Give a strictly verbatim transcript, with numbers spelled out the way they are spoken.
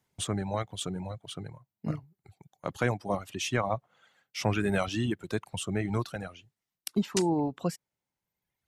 consommer moins, consommer moins, consommer moins. Voilà. Mmh. Après, on pourra réfléchir à changer d'énergie et peut-être consommer une autre énergie. Il faut procéder